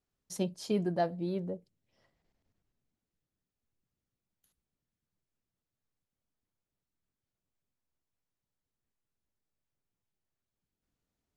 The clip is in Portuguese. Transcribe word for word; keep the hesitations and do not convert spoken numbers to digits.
sentido da vida.